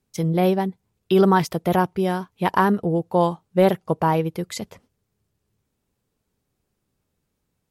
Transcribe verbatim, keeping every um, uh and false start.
sen leivän, ilmaista terapiaa ja M U K-verkkopäivitykset.